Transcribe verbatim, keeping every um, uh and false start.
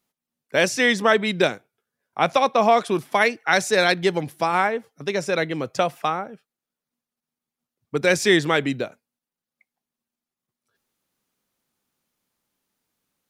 That series might be done. I thought the Hawks would fight. I said I'd give them five. I think I said I'd give them a tough five. But that series might be done.